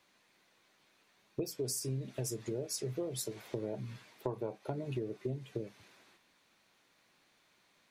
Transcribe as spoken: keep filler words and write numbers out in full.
This was seen as a dress rehearsal for, um, for the upcoming European tour.